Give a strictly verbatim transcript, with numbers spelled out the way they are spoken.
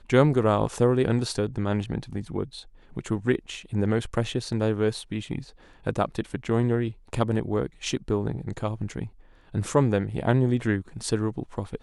Joam Garral thoroughly understood the management of these woods, which were rich in the most precious and diverse species, adapted for joinery, cabinet work, shipbuilding, and carpentry, and from them he annually drew considerable profit.